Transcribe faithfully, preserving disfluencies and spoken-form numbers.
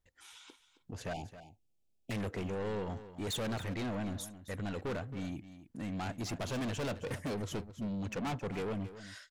O sea, en lo que yo... Y eso en Argentina, bueno, era una locura. Y, y, más, y si pasó en Venezuela, pues, mucho más, porque bueno,